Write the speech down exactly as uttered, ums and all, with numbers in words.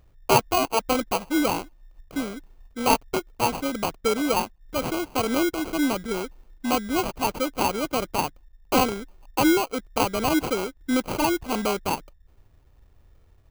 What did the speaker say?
आता आपण पाहूया की लॅक्टिक ॲसिड बॅक्टेरिया कसे फर्मेंटेशनमध्ये मध्यस्थाचे कार्य करतात आणि अन्न उत्पादनांचे नुकसान थांबवतात.